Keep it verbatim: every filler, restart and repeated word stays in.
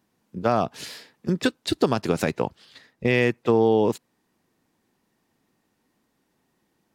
が、ちょ、ちょっと待ってくださいと。えっと、